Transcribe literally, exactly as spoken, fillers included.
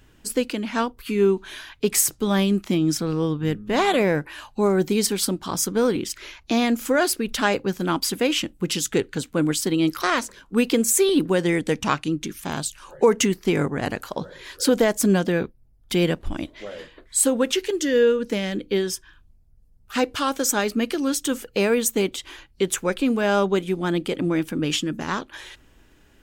They can help you explain things a little bit better, or these are some possibilities. And for us, we tie it with an observation, which is good because when we're sitting in class, we can see whether they're talking too fast or too theoretical. Right. So that's another data point. Right. So what you can do then is hypothesize, make a list of areas that it's working well, what you want to get more information about.